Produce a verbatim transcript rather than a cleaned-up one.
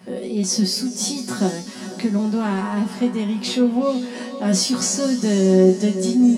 Et ce sous-titre que l'on doit à Frédéric Chauveau, un sursaut de, de dignité.